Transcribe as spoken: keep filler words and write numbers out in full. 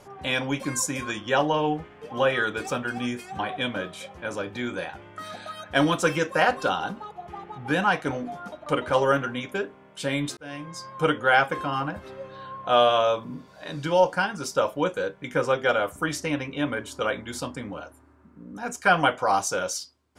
and we can see the yellow layer that's underneath my image as I do that. And once I get that done, then I can put a color underneath it, change things, put a graphic on it, um, and do all kinds of stuff with it because I've got a freestanding image that I can do something with. That's kind of my process.